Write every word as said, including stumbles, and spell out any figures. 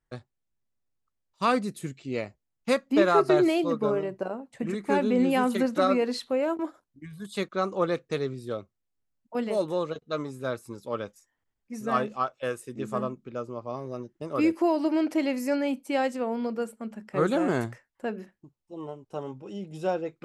Haydi Türkiye. Hep İlk beraber ödül neydi bu sloganı. arada? Büyük Çocuklar ödül beni yüzü yazdırdı bu ekran, yarışmaya ama yüzü ekran O L E D televizyon. Bol OLED. bol reklam izlersiniz O L E D. Siz Güzel. L C D Güzel. falan, plazma falan zannetmeyin, O L E D. Büyük oğlumun televizyona ihtiyacı var. Onun odasına takarız Öyle mi? artık. Tabii. Tamam tamam, bu iyi, güzel reklam.